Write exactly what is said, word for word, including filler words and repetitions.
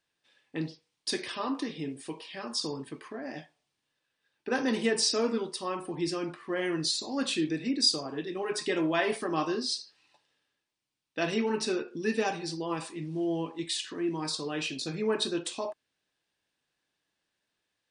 and to come to him for counsel and for prayer. But that meant he had so little time for his own prayer and solitude that he decided, in order to get away from others, that he wanted to live out his life in more extreme isolation. So he went to the top